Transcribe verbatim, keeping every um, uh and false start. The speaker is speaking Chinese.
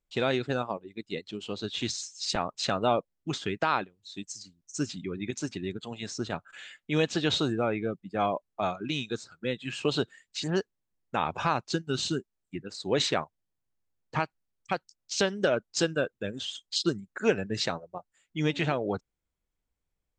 提到一个非常好的一个点，就是说是去想想到不随大流，随自己自己有一个自己的一个中心思想，因为这就涉及到一个比较呃另一个层面，就是说是其实哪怕真的是你的所想，它它真的真的能是是你个人的想的吗？因为就像我